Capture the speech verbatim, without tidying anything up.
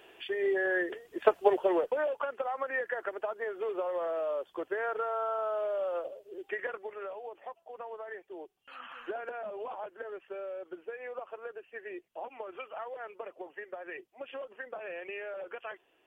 شيء يسطبوا الخلوة. وكانت العملية كاكا متعدين زوز سكوتير كيقربوا هو بحق ونوض عليه طول. لا لا واحد لابس بالزي والآخر لابس سيفي. هم زوز عوان برك واقفين بعدين. مش واقفين بعدين يعني قطع